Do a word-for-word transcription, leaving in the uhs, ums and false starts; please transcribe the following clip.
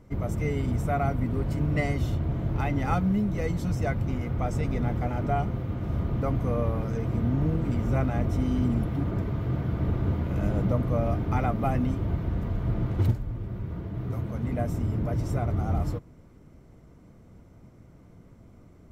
Parce que il sera vidéo qui neige. Il y a des choses qui sont passées au Canada. Donc, nous, ils ont YouTube. Donc, à la Bani. Donc, on est là, c'est Bachissar Naraso.